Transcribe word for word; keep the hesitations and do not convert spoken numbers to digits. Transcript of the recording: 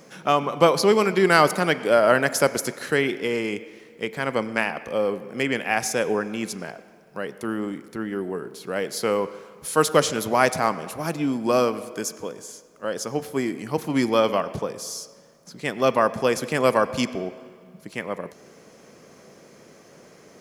Um, but so what we want to do now is kind of, uh, our next step is to create a, a kind of a map of maybe an asset or a needs map, right, through through your words, right? So first question is, why Talmadge? Why do you love this place, right? So hopefully, hopefully we love our place. So we can't love our place, we can't love our people if we can't love our